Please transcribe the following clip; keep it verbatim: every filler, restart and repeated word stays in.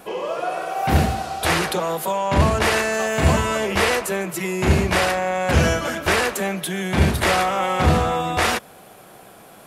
Tout en farlig, gitt en time, vet en tut kan.